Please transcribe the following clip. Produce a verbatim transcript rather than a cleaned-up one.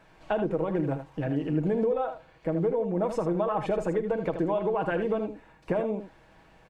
ادت الراجل ده. يعني الاثنين دول كان بينهم منافسه في الملعب شرسه جدا. كابتن وائل جمعه تقريبا كان